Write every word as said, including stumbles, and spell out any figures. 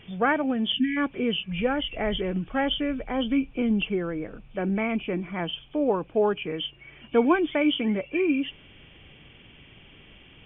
Rattle and Snap is just as impressive as the interior. The mansion has four porches. The one facing the east